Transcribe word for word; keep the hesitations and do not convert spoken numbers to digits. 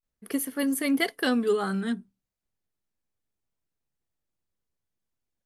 Porque você foi no seu intercâmbio lá, né?